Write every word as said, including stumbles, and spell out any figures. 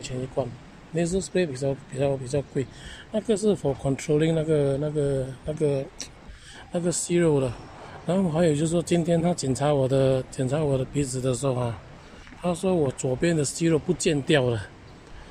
前一罐，nasal spray 比较比较比较贵，那个是 for controlling 那个那个那个那个息肉的。然后还有就是说，今天他检查我的检查我的鼻子的时候啊，他说我左边的息肉不见掉了。